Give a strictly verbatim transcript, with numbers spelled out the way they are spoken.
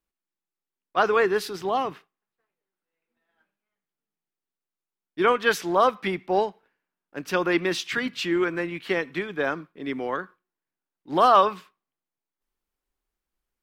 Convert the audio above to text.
By the way, this is love. You don't just love people until they mistreat you and then you can't do them anymore. Love